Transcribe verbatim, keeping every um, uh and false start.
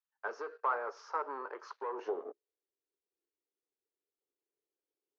as if by a sudden explosion.